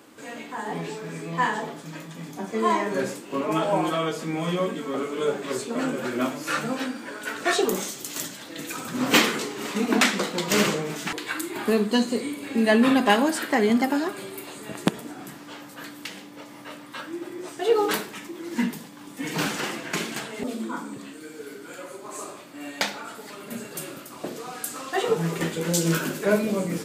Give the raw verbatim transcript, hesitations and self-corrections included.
Por una, una vez mojo y por otra vez relajamos. Pero entonces, ¿la luz la apagó? ¿Está bien? ¿Te apaga? Hay que tratar de buscarlo para que